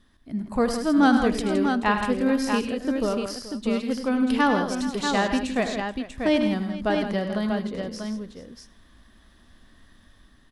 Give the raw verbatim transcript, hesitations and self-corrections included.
In the course of a month or two after the receipt of the books, Jude had grown callous to the shabby trick played him by the dead languages.